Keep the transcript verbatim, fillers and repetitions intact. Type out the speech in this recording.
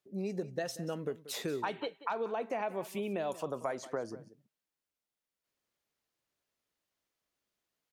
You need the best number two. I th- I would like to have a female for the vice president.